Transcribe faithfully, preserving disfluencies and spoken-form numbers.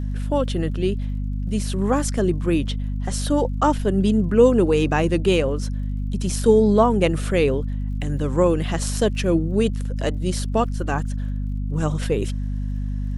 Fortunately, this rascally bridge has so often been blown away by the gales. It is so long and frail, and the Rhône has such a width at this spot that, well, faith,